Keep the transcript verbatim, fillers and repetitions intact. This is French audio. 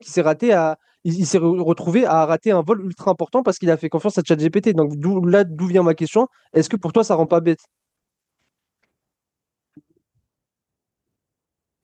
il s'est raté à, il, il s'est retrouvé à rater un vol ultra important parce qu'il a fait confiance à ChatGPT. Donc d'où, là, d'où vient ma question? Est-ce que pour toi, ça rend pas bête?